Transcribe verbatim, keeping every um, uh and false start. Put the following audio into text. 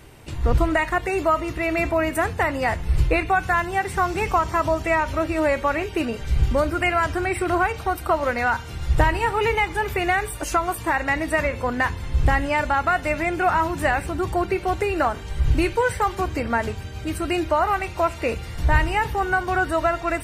প্রথম দেখাতেই ববি প্রেমে পড়ে যান তানিয়ার। এরপর তানিয়ার সঙ্গে কথা বলতে আগ্রহী হয়ে পড়েন তিনি। বন্ধুদের মাধ্যমে শুরু হয় খোঁজ খবর নেওয়া। তানিয়া হলেন একজন ফিন্যান্স সংস্থার ম্যানেজারের কন্যা। তানিয়ার বাবা দেবেন্দ্র আহুজা শুধু কোটিপতিই নন, বিপুল সম্পত্তির মালিক। কিছুদিন পর অনেক কষ্টে তানিয়ার ফোন নম্বরও জোগাড় করে